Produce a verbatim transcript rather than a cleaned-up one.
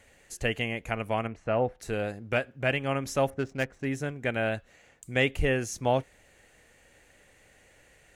He's taking it kind of on himself to bet betting on himself this next season. Gonna make his small